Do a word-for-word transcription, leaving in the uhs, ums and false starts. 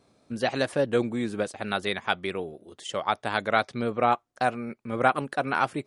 مزحلفة دونغو يزبس حنا زين حبيرو وتشوعات هاجرات مبراق قرن مبراقن قرن أفريقيا